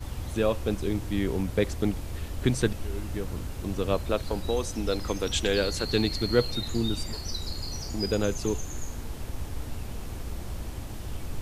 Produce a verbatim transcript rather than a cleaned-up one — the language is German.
sehr oft, wenn es irgendwie um Backspin-Künstler, die wir irgendwie auf unserer Plattform posten, dann kommt halt schnell, ja, das hat ja nichts mit Rap zu tun, das ist mir dann halt so,